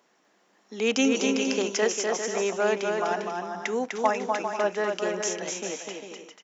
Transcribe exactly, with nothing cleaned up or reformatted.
Leading indicators of labour demand do point to further gains ahead.